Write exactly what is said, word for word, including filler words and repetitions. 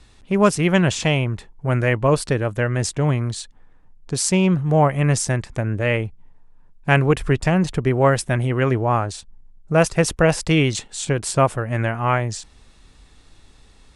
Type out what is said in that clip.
He was even ashamed, when they boasted of their misdoings, to seem more innocent than they, and would pretend to be worse than he really was, lest his prestige should suffer in their eyes.